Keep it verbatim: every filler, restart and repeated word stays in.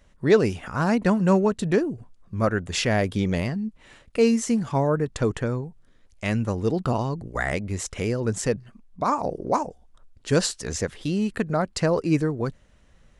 "Really, I don't know what to do," muttered the Shaggy Man, gazing hard at Toto, and the little dog wagged his tail and said, "Bow, wow," just as if he could not tell either what